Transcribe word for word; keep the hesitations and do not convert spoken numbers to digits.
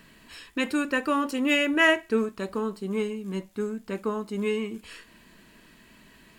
Mais tout a continué, mais tout a continué, mais tout a continué.